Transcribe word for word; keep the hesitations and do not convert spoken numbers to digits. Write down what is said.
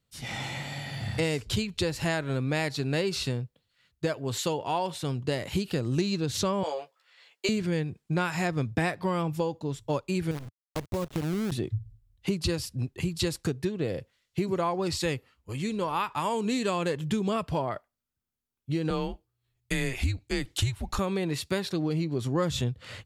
Yeah. And Keith just had an imagination that was so awesome that he could lead a song even not having background vocals or even a bunch of music. He just he just could do that. He would always say, well, you know, I, I don't need all that to do my part. You know? And he and Keith would come in, especially when he was rushing,